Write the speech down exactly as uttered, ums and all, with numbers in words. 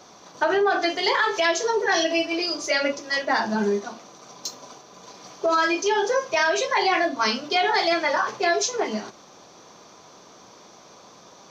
അപ്പൊ മൊത്തത്തിൽ അത്യാവശ്യം നമുക്ക് നല്ല രീതിയിൽ യൂസ് ചെയ്യാൻ പറ്റുന്ന ഒരു ബാഗാണ് കേട്ടോ. ക്വാളിറ്റി ഓൾസോ അത്യാവശ്യം നല്ലതാണ്, ഭയങ്കര നല്ലതെന്നല്ല, അത്യാവശ്യം നല്ലതാണ്.